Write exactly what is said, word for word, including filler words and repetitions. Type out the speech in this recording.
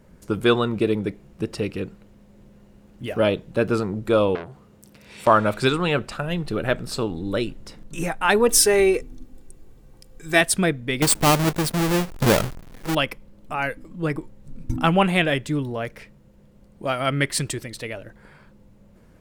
the villain getting the, the ticket. Yeah. Right? That doesn't go far enough because it doesn't really have time to. It happens so late. Yeah, I would say that's my biggest problem with this movie. Yeah. Like, I like on one hand, I do like... Well, I'm mixing two things together.